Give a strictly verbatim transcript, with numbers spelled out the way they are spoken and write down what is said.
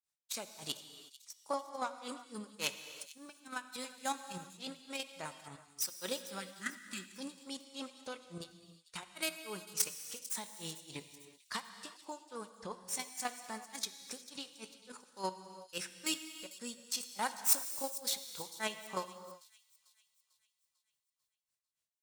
しゃったり。ここは円球向け、水面は じゅうよんてんいちミリメートル 間、それぞれ ななてんきゅうミリメートル に耐えられるように設計されている。回転構造に搭載された ななじゅうきゅうミリメートル 砲 エフいちまるいち ラッツ候補種搭載砲。